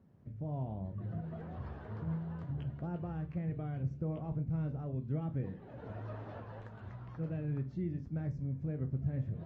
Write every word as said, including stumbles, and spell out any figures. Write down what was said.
fall. If I buy a candy bar at a store, oftentimes I will drop it so that it achieves its maximum flavor potential.